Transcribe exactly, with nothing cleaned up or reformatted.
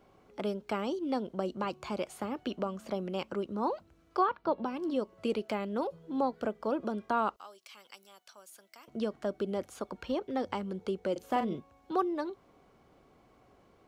Rừng cái nâng bày bạch thay rẽ xá bị bong sài mẹ rụi móng. Cót có bán dược tirica nút một protocol bần to oi khang anh nhà thò sân cát dược tờ pinnet sọc phép nơi ai mình tì bệt sân môn nắng